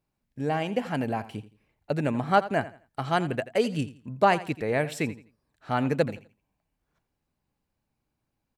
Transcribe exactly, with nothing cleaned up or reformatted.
ꯂꯥꯏꯟꯗ ꯍꯥꯟꯅ ꯂꯥꯛꯈꯤ, ꯑꯗꯨꯅ ꯃꯍꯥꯛꯅ ꯑꯍꯥꯟꯕꯗ ꯑꯩꯒꯤ ꯕꯥꯏꯛꯀꯤ ꯇꯥꯌꯔꯁꯤꯡ ꯍꯥꯟꯒꯗꯕꯅꯤ꯫